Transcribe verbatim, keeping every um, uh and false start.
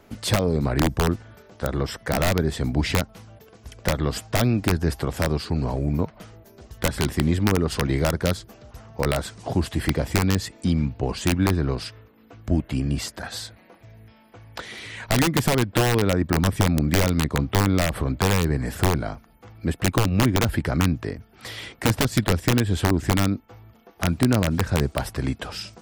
echado de Mariupol, tras los cadáveres en Bucha, tras los tanques destrozados uno a uno, tras el cinismo de los oligarcas o las justificaciones imposibles de los putinistas. Alguien que sabe todo de la diplomacia mundial me contó en la frontera de Venezuela, me explicó muy gráficamente, que estas situaciones se solucionan ante una bandeja de pastelitos.